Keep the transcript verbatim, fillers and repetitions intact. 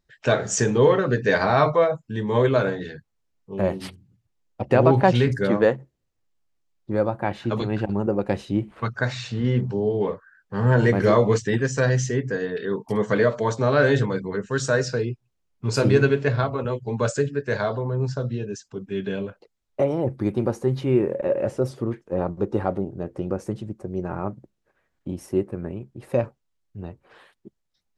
Tá, cenoura, beterraba, limão e laranja. É. Hum. Até Oh, que abacaxi, se legal. tiver. Se tiver abacaxi também, já manda abacaxi. Abacaxi, boa. Ah, Mas legal, eu- gostei dessa receita. É, Eu, como eu falei, eu aposto na laranja, mas vou reforçar isso aí. Não sabia da sim. beterraba, não. Como bastante beterraba, mas não sabia desse poder dela. É, porque tem bastante. é, Essas frutas. é, A beterraba, né, tem bastante vitamina A e C também. E ferro, né?